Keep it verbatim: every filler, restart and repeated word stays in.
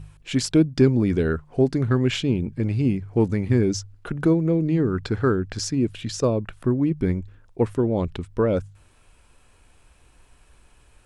She stood dimly there, holding her machine, and he, holding his, could go no nearer to her to see if she sobbed for weeping or for want of breath.